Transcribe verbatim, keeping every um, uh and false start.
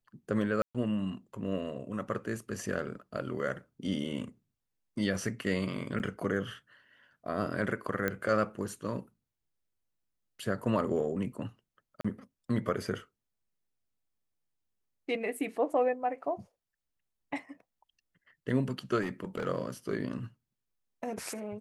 también le da como, un- como una parte especial al lugar y, y hace que el recorrer, ah, el recorrer cada puesto sea como algo único, a mi, a mi parecer. ¿Tienes hiposo de Marco? Tengo un poquito de hipo, pero estoy bien. Ok.